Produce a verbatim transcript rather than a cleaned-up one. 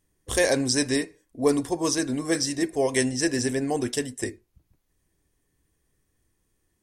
Prêt à nous aider ou à nous proposer de nouvelles idées pour organiser des événements de qualité.